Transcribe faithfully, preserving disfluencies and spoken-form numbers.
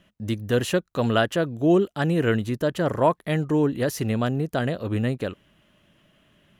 दिग्दर्शक कमलाच्या गोल आनी रणजीताच्या rock and role ह्या सिनेमांनी ताणें अभिनय केलो.